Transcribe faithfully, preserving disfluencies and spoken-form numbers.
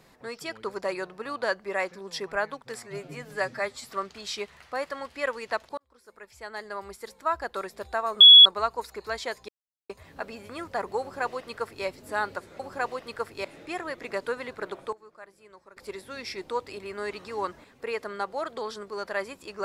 Но и те, кто выдает блюда, отбирает лучшие продукты, следит за качеством пищи. Поэтому первый этап конкурса профессионального мастерства, который стартовал на Балаковской площадке, объединил торговых работников и официантов. Торговых работников и первые приготовили продуктовую корзину, характеризующую тот или иной регион. При этом набор должен был отразить и главный